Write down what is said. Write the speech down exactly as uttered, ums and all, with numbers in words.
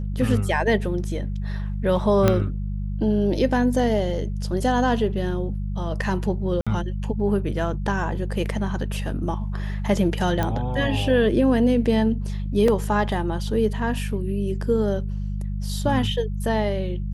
就是夹在中间。然后，嗯，一般在从加拿大这边，呃，看瀑布的话，瀑布会比较大，就可以看到它的全貌，还挺漂亮的。但是因为那边也有发展嘛，所以它属于一个算是在